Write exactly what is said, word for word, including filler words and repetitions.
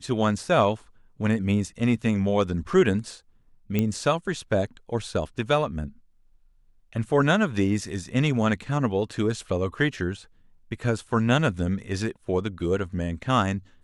to oneself, when it means anything more than prudence, means self-respect or self-development. And for none of these is anyone accountable to his fellow creatures, because for none of them is it for the good of mankind